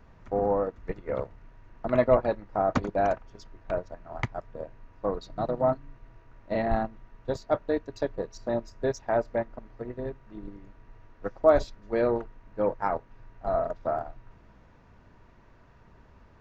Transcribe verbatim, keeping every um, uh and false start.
for video. I'm going to go ahead and copy that just because I know I have to close another one. And just update the ticket. Since this has been completed, the request will go out of uh,